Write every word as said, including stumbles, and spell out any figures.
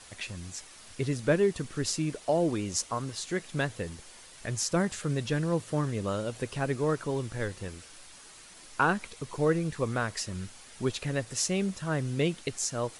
actions, it is better to proceed always on the strict method, and start from the general formula of the categorical imperative. Act according to a maxim which can at the same time make itself